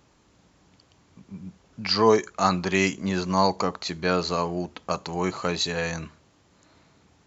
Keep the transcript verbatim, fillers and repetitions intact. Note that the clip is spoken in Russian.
джой андрей не знал как тебя зовут а твой хозяин